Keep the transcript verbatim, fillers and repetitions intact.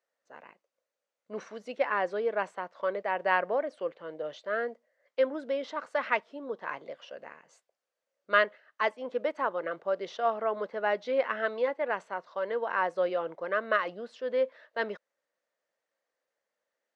گذرد. نفوذی که اعضای رصدخانه در دربار سلطان داشتند، امروز به یک شخص حکیم متعلق شده است. من از اینکه بتوانم پادشاه را متوجه اهمیت رصدخانه و اعضای آن کنم مأیوس شده و می